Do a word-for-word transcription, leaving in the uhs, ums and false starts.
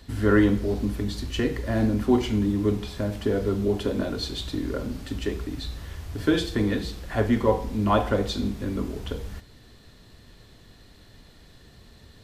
Very important things to check, and unfortunately you would have to have a water analysis to, um, to check these. The first thing is, have you got nitrates in, in the water?